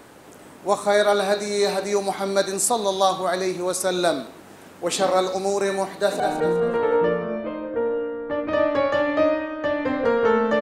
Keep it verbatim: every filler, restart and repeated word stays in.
وخير الهدي هدي محمد صلى الله عليه وسلم وشر الأمور محدثاتها